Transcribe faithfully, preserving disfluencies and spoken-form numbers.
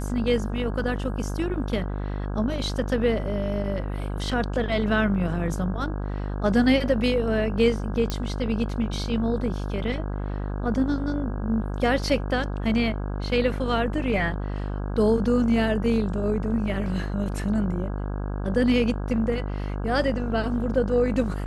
hepsini gezmeyi o kadar çok istiyorum ki. Ama işte tabii e, şartlar el vermiyor her zaman. Adana'ya da bir e, gez, geçmişte bir gitmişliğim oldu iki kere. Adana'nın gerçekten hani şey lafı vardır ya, doğduğun yer değil doyduğun yer vatanın diye. Adana'ya gittiğimde ya dedim ben burada doydum.